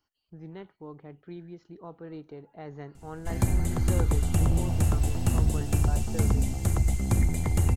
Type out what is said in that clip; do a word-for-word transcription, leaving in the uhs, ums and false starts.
The network had previously operated as an online-only service before becoming a multicast service.